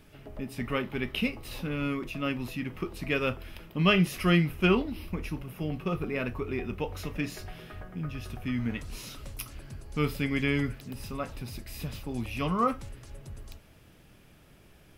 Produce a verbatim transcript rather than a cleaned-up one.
It's a great bit of kit uh, which enables you to put together a mainstream film which will perform perfectly adequately at the box office in just a few minutes. First thing we do is select a successful genre.